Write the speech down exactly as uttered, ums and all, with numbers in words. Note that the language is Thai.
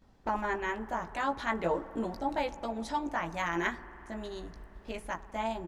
ประมาณนั้นจาก เก้าพัน เดี๋ยวหนูต้องไปตรงช่องจ่ายยานะจะมีเภสัชแจ้ง